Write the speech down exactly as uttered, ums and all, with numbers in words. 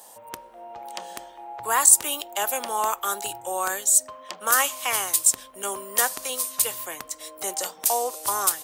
Grasping evermore on the oars, my hands know nothing different than to hold on